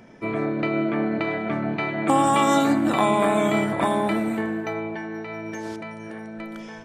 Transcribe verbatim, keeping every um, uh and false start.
On our own.